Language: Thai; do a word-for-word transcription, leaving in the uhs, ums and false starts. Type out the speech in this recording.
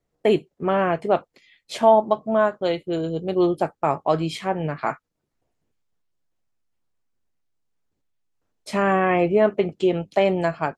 ติดมากที่แบบชอบมากๆเลยคือไม่รู้รู้จักเปล่าออดิชั่นนะคะใช่ที่มันเป็นเกมเต้นนะคะ